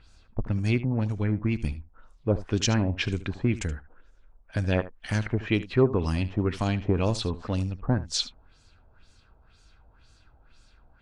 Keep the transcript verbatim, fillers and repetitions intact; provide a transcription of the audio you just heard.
But the maiden went away weeping, lest the giant should have deceived her, and that after she had killed the lion she would find he had also slain the prince.